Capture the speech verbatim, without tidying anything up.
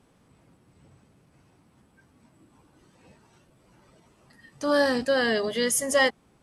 对对，我觉得现在